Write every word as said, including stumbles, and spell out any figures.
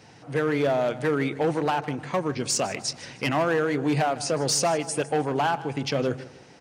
very, uh, very overlapping coverage of sites. In our area, we have several sites that overlap with each other.